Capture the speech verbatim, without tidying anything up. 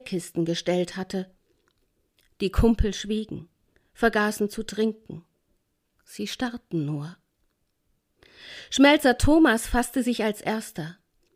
Kisten gestellt hatte. Die Kumpel schwiegen, vergaßen zu trinken. Sie starrten nur. Schmelzer Thomas fasste sich als erster.